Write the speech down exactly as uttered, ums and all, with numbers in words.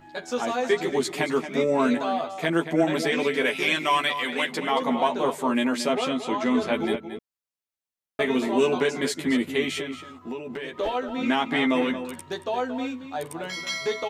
I think it was Kendrick Bourne. Kendrick Bourne was able to get a hand on it. It went to Malcolm Butler for an interception, so Jones had an I think it was a little bit miscommunication, a little bit not being able to... They told me I wouldn't... They told